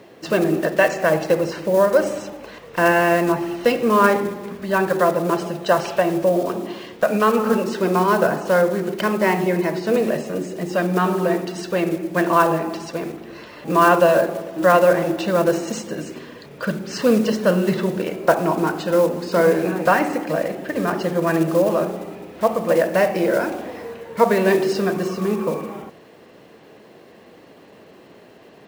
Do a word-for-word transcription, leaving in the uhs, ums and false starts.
Swimming, at that stage there was four of us, and I think my younger brother must have just been born, but Mum couldn't swim either, so we would come down here and have swimming lessons, and so Mum learnt to swim when I learnt to swim. My other brother and two other sisters could swim just a little bit, but not much at all. So basically, pretty much everyone in Gawler, probably at that era, probably learnt to swim at the swimming pool.